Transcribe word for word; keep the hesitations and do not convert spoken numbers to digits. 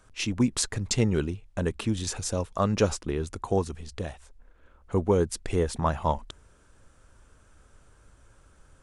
She weeps continually and accuses herself unjustly as the cause of his death. Her words pierce my heart.